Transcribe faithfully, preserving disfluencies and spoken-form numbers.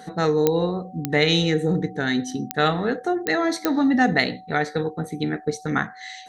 Falou bem exorbitante. Então, eu tô, eu acho que eu vou me dar bem. Eu acho que eu vou conseguir me acostumar.